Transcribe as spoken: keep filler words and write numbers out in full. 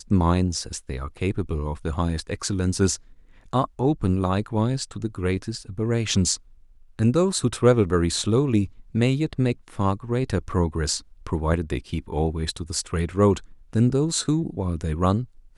minds, as they are capable of the highest excellences, are open likewise to the greatest aberrations, and those who travel very slowly may yet make far greater progress, provided they keep always to the straight road, than those who, while they run,